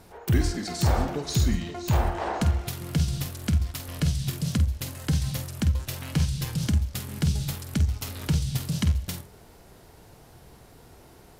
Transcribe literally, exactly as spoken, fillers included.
This is a sound of seas.